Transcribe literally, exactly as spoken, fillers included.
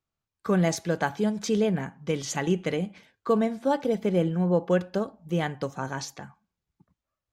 Con la explotación chilena del salitre comenzó a crecer el nuevo puerto de Antofagasta.